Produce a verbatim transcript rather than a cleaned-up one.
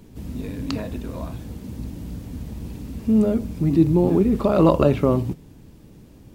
Yeah, you had to do a lot. No, we did more. We did quite a lot later on.